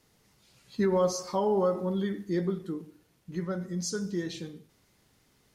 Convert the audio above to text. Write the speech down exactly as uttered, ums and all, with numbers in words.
He was, however, only able to give an instantiation.